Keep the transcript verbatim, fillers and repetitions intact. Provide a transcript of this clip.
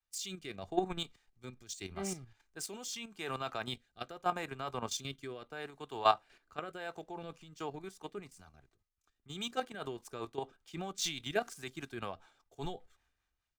神経が豊富に分布しています、うん、でその神経の中に温めるなどの刺激を与えることは体や心の緊張をほぐすことにつながると。耳かきなどを使うと気持ちいいリラックスできるというのはこの